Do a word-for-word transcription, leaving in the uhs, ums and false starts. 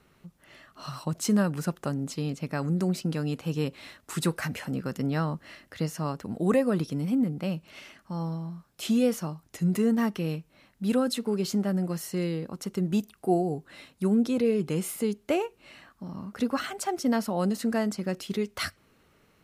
어찌나 무섭던지 제가 운동신경이 되게 부족한 편이거든요. 그래서 좀 오래 걸리기는 했는데 어, 뒤에서 든든하게 밀어주고 계신다는 것을 어쨌든 믿고 용기를 냈을 때 어, 그리고 한참 지나서 어느 순간 제가 뒤를 탁